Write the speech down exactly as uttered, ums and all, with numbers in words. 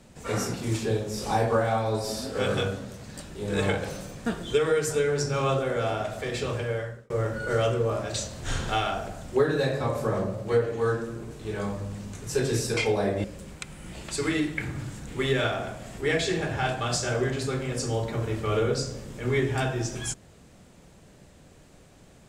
executions, eyebrows, or, you know. There, there was there was no other uh, facial hair or or otherwise. Uh, Where did that come from? Where where you know, it's such a simple idea. So we we uh, we actually had had mustache. We were just looking at some old company photos, and we had had these